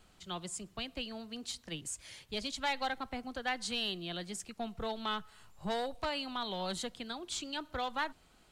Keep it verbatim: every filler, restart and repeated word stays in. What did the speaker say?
nove cinquenta e um vinte e três. E a gente vai agora com a pergunta da Jenny. Ela disse que comprou uma roupa em uma loja que não tinha prova